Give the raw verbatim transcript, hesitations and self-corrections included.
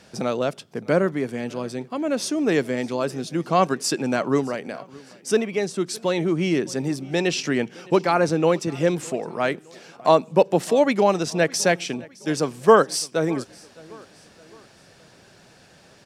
and I left, they better be evangelizing. I'm going to assume they evangelize, and this new convert's sitting in that room right now. So then he begins to explain who he is and his ministry and what God has anointed him for, right? Um, but before we go on to this next section, there's a verse that I think is